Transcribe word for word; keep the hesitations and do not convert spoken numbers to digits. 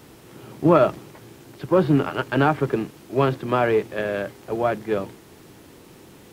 Well, supposing an, an African wants to marry uh, a white girl,